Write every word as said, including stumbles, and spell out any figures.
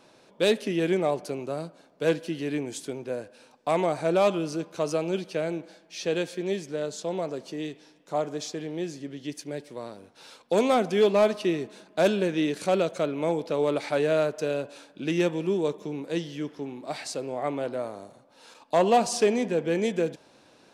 Belki yerin altında, belki yerin üstünde. Ama helal rızık kazanırken şerefinizle Soma'daki kardeşlerimiz gibi gitmek var. Onlar diyorlar ki اَلَّذ۪ي خَلَقَ الْمَوْتَ وَالْحَيَاةَ لِيَبْلُوَكُمْ اَيُّكُمْ اَحْسَنُ عَمَلًا. Allah seni de beni de